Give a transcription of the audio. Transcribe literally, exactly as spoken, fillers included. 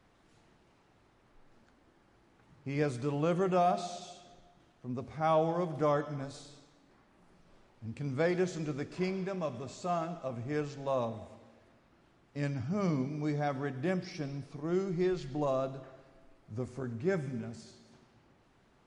He has delivered us from the power of darkness and conveyed us into the kingdom of the Son of His love, in whom we have redemption through His blood, the forgiveness